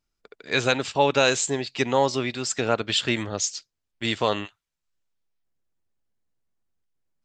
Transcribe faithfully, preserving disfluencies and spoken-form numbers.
äh, seine Frau da ist nämlich genauso, wie du es gerade beschrieben hast. Wie von,